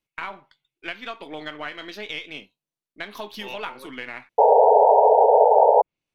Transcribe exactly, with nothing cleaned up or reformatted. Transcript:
เอ้าแล้วที่เราตกลงกันไว้มันไม่ใช่เอ๊ะนี่นั้นเขาคิวเขาหลังสุดเลยนะ